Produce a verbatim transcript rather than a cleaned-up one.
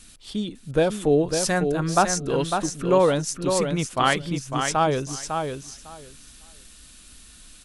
He therefore, he, therefore sent ambassadors, sent ambassadors to Florence to signify his desires.